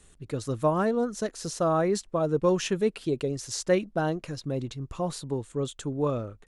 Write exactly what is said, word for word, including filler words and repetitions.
because the violence exercised by the Bolsheviki against the state bank has made it impossible for us to work.